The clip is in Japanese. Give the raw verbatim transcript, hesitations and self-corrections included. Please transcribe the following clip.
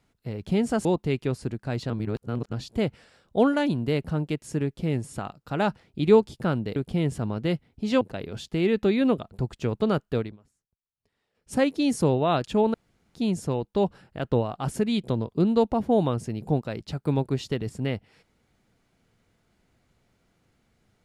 えー、検査を提供する会社もいろいろなして、オンラインで完結する検査から医療機関で検査まで非常会をしているというのが特徴となっております。細菌層は腸内菌層と、あとはアスリートの運動パフォーマンスに今回着目してですね、